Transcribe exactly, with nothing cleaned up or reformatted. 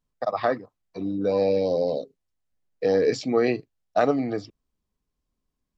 على حاجه ال- آه، اسمه ايه؟ انا بالنسبه